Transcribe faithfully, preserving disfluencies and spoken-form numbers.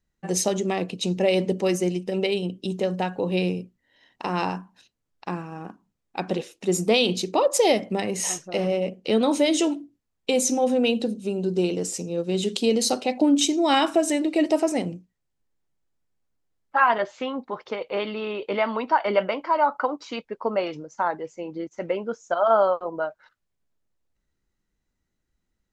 só de marketing para depois ele também ir tentar correr a, a, a pre presidente? Pode ser, mas uhum. é, eu não vejo esse movimento vindo dele, assim. Eu vejo que ele só quer continuar fazendo o que ele tá fazendo. Cara, sim, porque ele, ele é muito, ele é bem cariocão típico mesmo, sabe? Assim, de ser bem do samba.